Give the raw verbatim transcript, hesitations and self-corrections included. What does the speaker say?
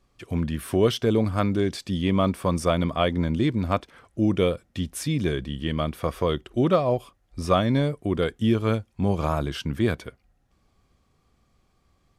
um die Vorstellung handelt, die jemand von seinem eigenen Leben hat, oder die Ziele, die jemand verfolgt, oder auch seine oder ihre moralischen Werte.